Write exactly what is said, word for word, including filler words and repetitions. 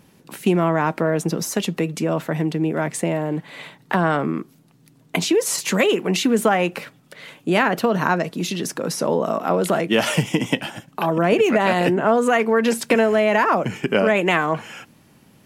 female rappers, and so it was such a big deal for him to meet Roxanne. Um, and she was straight when she was like, yeah, I told Havoc, you should just go solo. I was like, yeah, yeah. Alrighty then. I was like, we're just going to lay it out yeah. right now.